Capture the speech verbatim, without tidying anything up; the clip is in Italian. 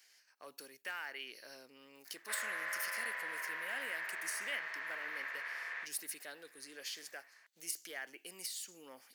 autoritari, ehm, che possono identificare come criminali anche dissidenti, banalmente, giustificando così la scelta di spiarli, e nessuno